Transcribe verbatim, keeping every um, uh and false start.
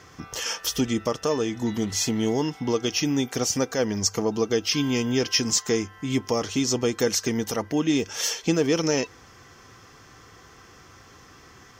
В студии портала игумен Симеон, благочинный Краснокаменского благочиния Нерчинской епархии Забайкальской митрополии и, наверное,